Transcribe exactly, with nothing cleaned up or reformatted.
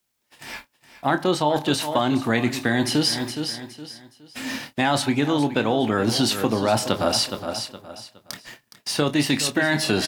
Aren't those all just fun, great experiences? Now, as we get a little bit older, this is for the rest of us. So these experiences,